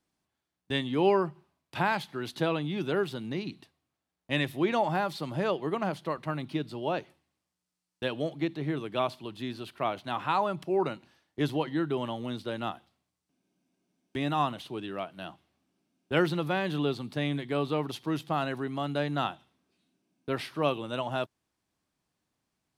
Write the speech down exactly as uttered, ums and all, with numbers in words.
then your pastor is telling you there's a need. And if we don't have some help, we're going to have to start turning kids away that won't get to hear the gospel of Jesus Christ. Now, how important is what you're doing on Wednesday night? Being honest with you right now. There's an evangelism team that goes over to Spruce Pine every Monday night. They're struggling. They don't have